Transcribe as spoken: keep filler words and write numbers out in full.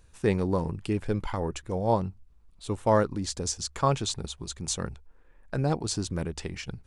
thing alone gave him power to go on, so far at least as his consciousness was concerned, and that was his meditation.